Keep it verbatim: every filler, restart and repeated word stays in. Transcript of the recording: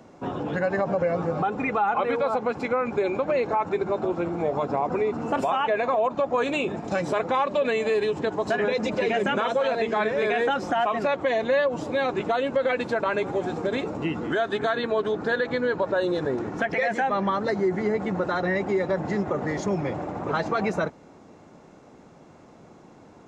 अपना बयान दे मंत्री बाहर अभी तो स्पष्टीकरण दे दो, एक आध दिन का तो उसे भी मौका चाह अपनी बात कहने का, और तो कोई नहीं, सरकार तो नहीं दे रही उसके पक्ष में, ना कोई अधिकारी दे रहे। सबसे पहले उसने अधिकारियों पे गाड़ी चढ़ाने की कोशिश करी, वे अधिकारी मौजूद थे लेकिन वे बताएंगे नहीं। मामला ये भी है कि बता रहे हैं कि अगर जिन प्रदेशों में भाजपा की सरकार